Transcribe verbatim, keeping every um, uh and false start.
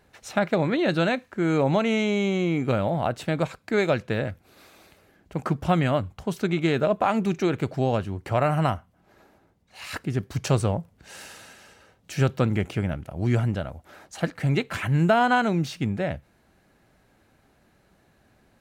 생각해보면 예전에 그 어머니가요, 아침에 그 학교에 갈 때 좀 급하면 토스트 기계에다가 빵 두 쪽 이렇게 구워가지고 계란 하나 딱 이제 붙여서 주셨던 게 기억이 납니다. 우유 한 잔하고. 사실 굉장히 간단한 음식인데